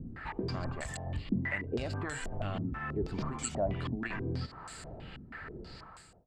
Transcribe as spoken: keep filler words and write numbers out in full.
project. And after um, you're completely done coding